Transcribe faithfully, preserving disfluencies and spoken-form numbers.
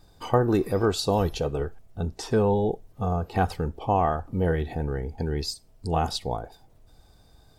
hardly ever saw each other until uh, Catherine Parr married Henry, Henry's last wife.